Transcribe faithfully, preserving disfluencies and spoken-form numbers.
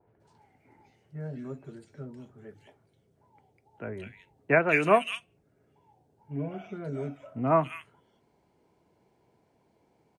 Ya, no te lo está muy correcto. Está bien. ¿Ya desayunó? No, todavía no. No.